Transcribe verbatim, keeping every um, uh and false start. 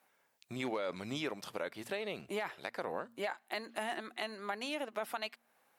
nieuwe manier om te gebruiken in je training. Ja. Lekker hoor. Ja, en, en, en manieren waarvan ik